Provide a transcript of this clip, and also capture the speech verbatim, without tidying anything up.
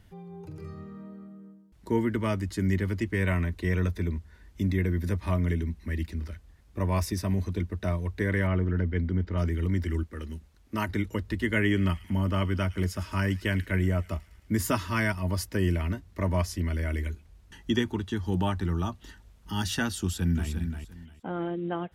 Covid ബാധിച്ച് നിരവധി പേരാണ് കേരളത്തിലും ഇന്ത്യയുടെ വിവിധ ഭാഗങ്ങളിലും മരിക്കുന്നത്. പ്രവാസി സമൂഹത്തിൽപ്പെട്ട ഒട്ടേറെ ആളുകളുടെ ബന്ധുമിത്രാദികളും ഇതിലുൾപ്പെടുന്നു. നാട്ടിൽ ഒറ്റയ്ക്ക് കഴിയുന്ന മാതാപിതാക്കളെ സഹായിക്കാൻ കഴിയാത്ത നിസ്സഹായ അവസ്ഥയിലാണ് പ്രവാസി മലയാളികൾ. ഇതേക്കുറിച്ച് ഹോബാട്ടിലുള്ള ആശാ സൂസൻ.